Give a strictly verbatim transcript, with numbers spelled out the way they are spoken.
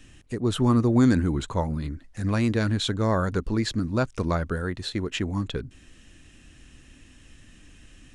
It was one of the women who was calling, and laying down his cigar, the policeman left the library to see what she wanted.